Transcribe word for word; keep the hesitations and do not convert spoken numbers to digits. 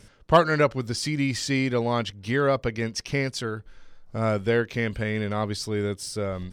partnered up with the C D C to launch Gear Up Against Cancer, uh, their campaign, and obviously that's um,